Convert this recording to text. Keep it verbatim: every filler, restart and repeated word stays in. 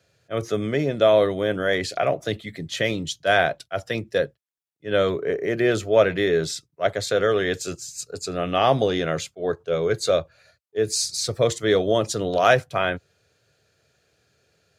And with the million dollar win race, I don't think you can change that. I think that, you know, it, it is what it is. Like I said earlier, it's it's it's an anomaly in our sport, though. It's a it's supposed to be a once in a lifetime.